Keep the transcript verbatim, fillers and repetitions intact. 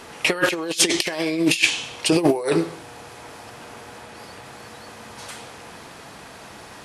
characteristic change to the wood.